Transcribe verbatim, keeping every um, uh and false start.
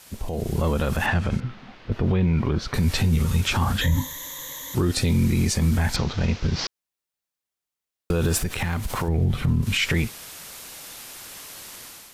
The pole lowered over heaven, but the wind was continually charging, rooting these embattled vapors. As the cab crawled from street